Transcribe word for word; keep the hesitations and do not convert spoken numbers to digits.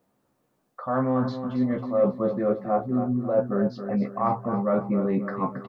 Carmont's junior club was the Otahuhu Leopards in the Auckland Rugby League competition.